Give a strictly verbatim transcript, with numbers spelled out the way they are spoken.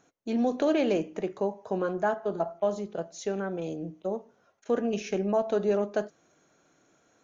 Il motore elettrico, comandato da apposito azionamento, fornisce il moto di rotazione